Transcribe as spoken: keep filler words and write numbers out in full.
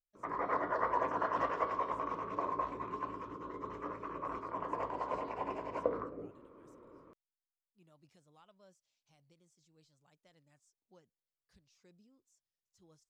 You know, because a lot of us have been in situations like that, and that's what contributes to us